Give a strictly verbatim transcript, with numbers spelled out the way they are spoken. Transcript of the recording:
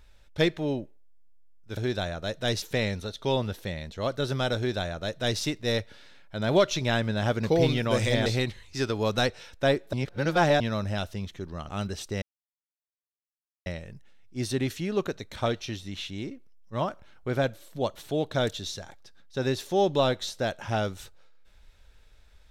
people, the, who they are, they, those fans, let's call them the fans, right? Doesn't matter who they are. They they sit there and they watch a game and they have an call opinion on how the Henrys of the world. They they, they have an opinion on how things could run. Understand is that if you look at the coaches this year, right? We've had what four coaches sacked. So there's four blokes that have